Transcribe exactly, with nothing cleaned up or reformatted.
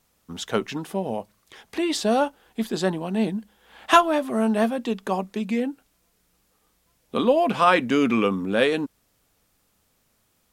coach and four. Please, sir, if there's anyone in, how ever and ever did God begin? The Lord High Doodlem lay in